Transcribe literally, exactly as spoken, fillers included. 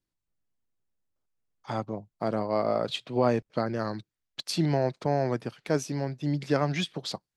Ah bon, alors euh, tu dois épargner un petit montant, on va dire quasiment dix mille dirhams juste pour ça.